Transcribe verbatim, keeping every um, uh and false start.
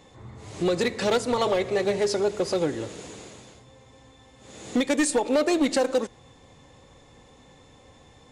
मंजरी, खरंच मला माहित नाही ग हे सगळं कसं घडलं. मी कधी स्वप्नातही विचार करू